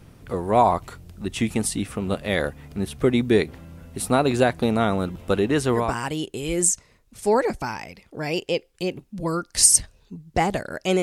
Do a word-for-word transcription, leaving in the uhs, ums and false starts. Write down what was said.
a rock that you can see from the air, and it's pretty big. It's not exactly an island, but it is a rock. Your body is fortified, right? It it works better, and